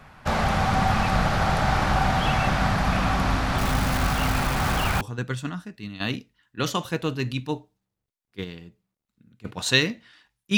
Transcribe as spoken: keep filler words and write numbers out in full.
Hoja de personaje tiene ahí los objetos de equipo que, que posee y